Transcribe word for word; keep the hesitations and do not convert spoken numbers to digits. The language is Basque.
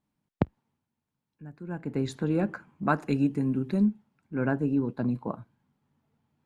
Naturak eta historiak bat egiten duten lorategi botanikoa.